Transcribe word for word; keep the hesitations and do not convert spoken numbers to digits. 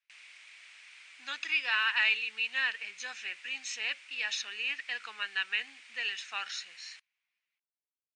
No trigà a eliminar el Jofre príncep i assolir el comandament de les forces.